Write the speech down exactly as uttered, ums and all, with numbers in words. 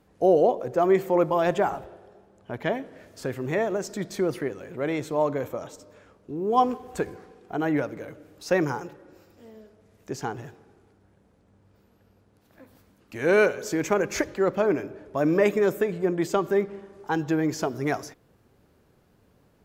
or a dummy followed by a jab. Okay? So from here, let's do two or three of those. Ready? So I'll go first. One, two. And now you have a go. Same hand. Yeah. This hand here. Good. So you're trying to trick your opponent by making them think you're going to do something and doing something else.